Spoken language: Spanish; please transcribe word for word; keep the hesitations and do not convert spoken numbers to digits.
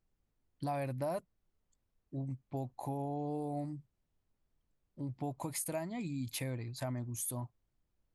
La verdad, un poco, un poco extraña y chévere, o sea, me gustó.